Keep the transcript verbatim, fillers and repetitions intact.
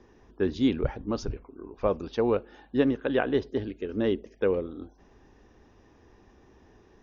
تسجيل واحد مصري يقول له فاضل شوا يعني قال لي علاش تهلك غنايتك توا